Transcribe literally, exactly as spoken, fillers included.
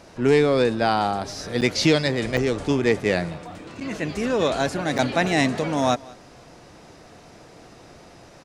luego de las elecciones del mes de octubre de este año. ¿Tiene sentido hacer una campaña en torno a